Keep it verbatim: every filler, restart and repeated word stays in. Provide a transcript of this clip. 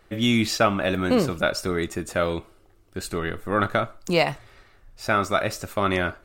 I've used some elements mm. of that story to tell the story of Veronica. Yeah. Sounds like Estefania